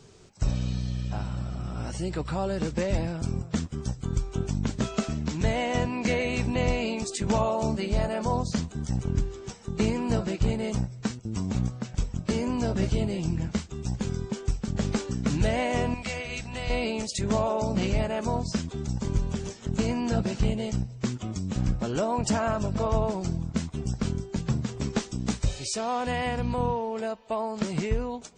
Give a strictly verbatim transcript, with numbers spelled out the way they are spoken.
Uh, I think I'll call it a bear. Man gave names to all the animals. In the beginning, in the beginning. Man gave names to all the animals. In the beginning, a long time ago. He saw an animal up on the hill.